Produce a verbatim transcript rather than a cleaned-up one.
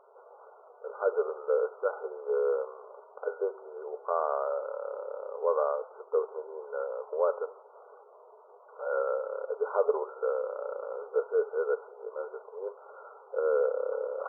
الحجر الساحلي الذاتي وقع وضع ستة وثمانين مواطن اللي حضروا الجلسات هذا في منزل سنين